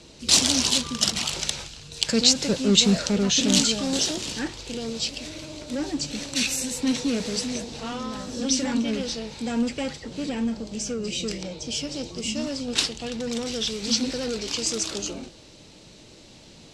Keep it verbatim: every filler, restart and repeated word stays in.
Качество вот очень хорошее. Пеленочки нужны? А? Пеленочки. Пеленочки? Снохи это же. А, ну смотрели же. Да, мы пять купили, она попросила еще взять. Еще взять? Еще возьмите, по-любому надо же. Здесь никогда не буду, честно скажу.